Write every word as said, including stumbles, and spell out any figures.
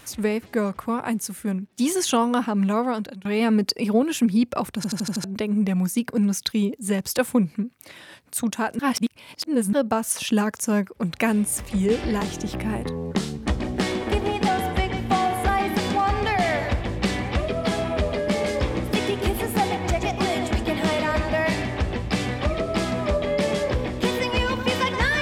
Wave Girlcore einzuführen. Dieses Genre haben Laura und Andrea mit ironischem Hieb auf das Denken der Musikindustrie selbst erfunden. Zutaten: Bass, Schlagzeug und ganz viel Leichtigkeit.